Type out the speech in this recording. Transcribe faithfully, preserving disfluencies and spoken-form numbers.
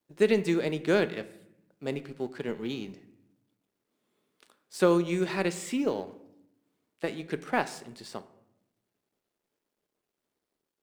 It didn't do any good if many people couldn't read. So you had a seal that you could press into some.